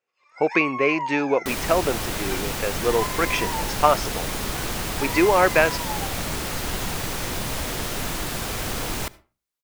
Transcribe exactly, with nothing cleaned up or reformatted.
hoping they do what we tell them to do with as little friction as possible. We do our best